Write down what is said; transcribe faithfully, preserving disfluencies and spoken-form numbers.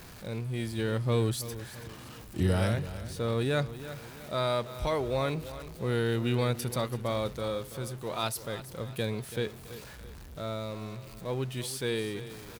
and he's your host. Uri. So yeah, uh, part one, where we wanted to talk about the physical aspect of getting fit. Um, what would you say